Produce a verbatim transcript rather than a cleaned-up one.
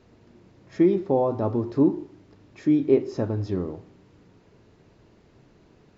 three four double two three eight seven zero